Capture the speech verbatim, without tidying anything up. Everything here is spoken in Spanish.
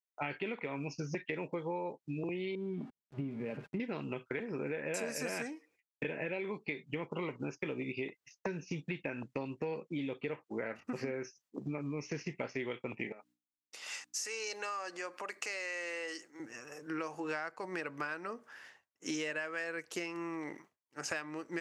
aquí lo que vamos es de que era un juego muy divertido, ¿no crees? Era, era, sí, sí, era, sí. Era, era algo que yo me acuerdo la primera vez que lo vi, dije, es tan simple y tan tonto y lo quiero jugar. O sea, es, no, no sé si pasa igual contigo. Sí, no, yo porque lo jugaba con mi hermano y era ver quién, o sea, muy,